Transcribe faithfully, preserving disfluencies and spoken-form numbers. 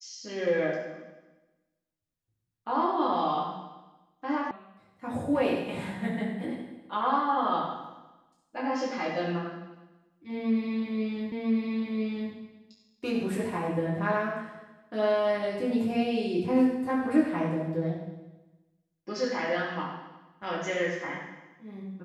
是。哦，那它它会，哦，那它是台灯吗？嗯嗯，并不是台灯，它呃，就你可以，它是它不是台灯，对，不是台灯，好，那我接着猜。嗯，